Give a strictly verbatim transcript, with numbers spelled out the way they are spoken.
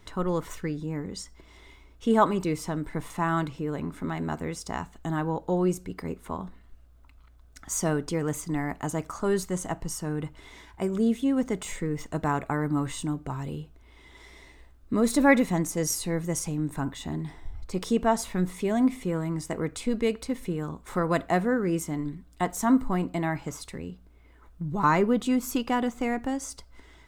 total of three years. He helped me do some profound healing from my mother's death, and I will always be grateful. So, dear listener, as I close this episode, I leave you with a truth about our emotional body. Most of our defenses serve the same function, to keep us from feeling feelings that were too big to feel for whatever reason at some point in our history. Why would you seek out a therapist?